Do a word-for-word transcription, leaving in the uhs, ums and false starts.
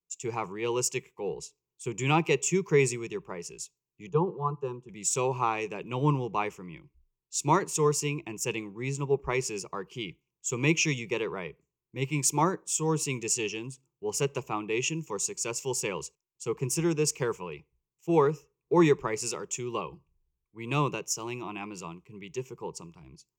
to have realistic goals. So do not get too crazy with your prices. You don't want them to be so high that no one will buy from you. Smart sourcing and setting reasonable prices are key, so make sure you get it right. Making smart sourcing decisions will set the foundation for successful sales, so consider this carefully. Fourth, or your prices are too low. We know that selling on Amazon can be difficult sometimes,